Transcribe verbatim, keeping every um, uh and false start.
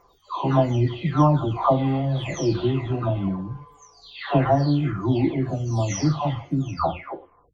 Son année suivante de première et deuxième année, Cheval joue également défensif.